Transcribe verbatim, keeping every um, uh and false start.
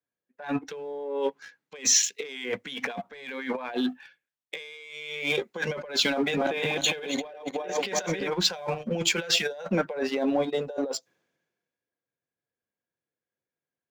tanto pues eh, pica, pero igual eh, pues me pareció un ambiente chévere. Igual, igual es que también me gustaba mucho la ciudad, me parecían muy lindas las